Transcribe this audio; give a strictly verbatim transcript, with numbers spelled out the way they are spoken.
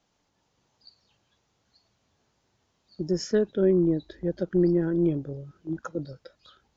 dc той нет я так меня не было никогда так